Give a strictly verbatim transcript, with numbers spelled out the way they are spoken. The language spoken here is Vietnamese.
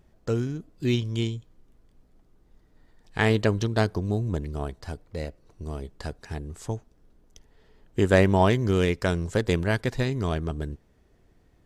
tứ uy nghi. Ai trong chúng ta cũng muốn mình ngồi thật đẹp, ngồi thật hạnh phúc. Vì vậy mỗi người cần phải tìm ra cái thế ngồi mà mình